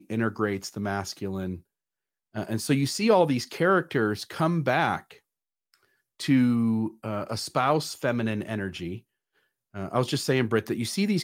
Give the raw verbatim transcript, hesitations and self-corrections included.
integrates the masculine. Uh, and so you see all these characters come back to uh, espouse feminine energy. Uh, I was just saying, Britt, that you see these